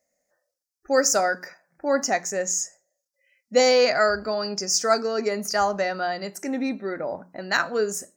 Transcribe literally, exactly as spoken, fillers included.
Poor Sark. Poor Texas. They are going to struggle against Alabama, and it's going to be brutal. And that was